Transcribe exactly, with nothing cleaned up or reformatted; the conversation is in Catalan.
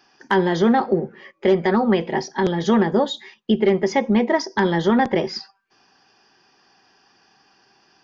en la zona u, trenta-nou metres en la zona dos i trenta-set metres en la zona tres.